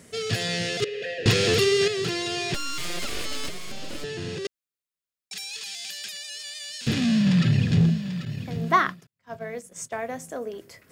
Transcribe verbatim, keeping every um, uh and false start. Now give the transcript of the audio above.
And that covers the Stardust Elite.